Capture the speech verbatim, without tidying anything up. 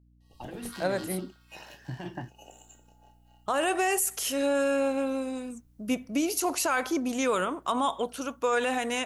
Arabesk dinliyor Evet. in- musun? Arabesk e, bir- birçok şarkıyı biliyorum ama oturup böyle hani